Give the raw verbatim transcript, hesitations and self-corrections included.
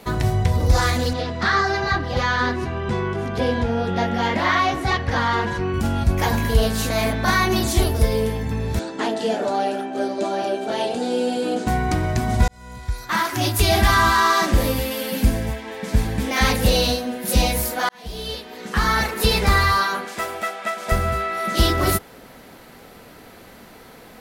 Пламенем алым объят, в дыму догорает закат, как вечная память живых о героях былой войны. Ах, ветераны, наденьте свои ордена.